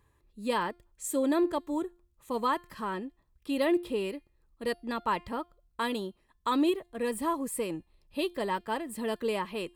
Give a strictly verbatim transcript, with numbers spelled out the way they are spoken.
यात सोनम कपूर, फवाद खान, किरण खेर, रत्ना पाठक आणि आमिर रझा हुसेन हे कलाकार झळकले आहेत.